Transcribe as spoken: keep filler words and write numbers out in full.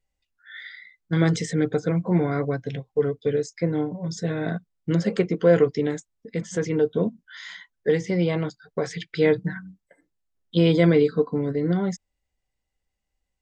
No manches, se me pasaron como agua, te lo juro, pero es que no, o sea, no sé qué tipo de rutinas estás haciendo tú, pero ese día nos tocó hacer pierna y ella me dijo como de, no, es